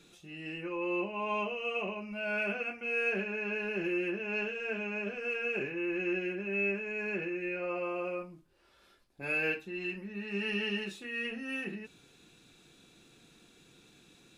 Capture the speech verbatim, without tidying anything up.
meam, et imisi